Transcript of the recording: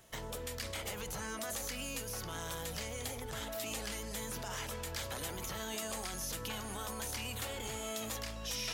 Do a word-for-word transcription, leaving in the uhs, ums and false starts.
Every time I see you smiling, feeling inspired. Now let me tell you once again what my secret is. Shh,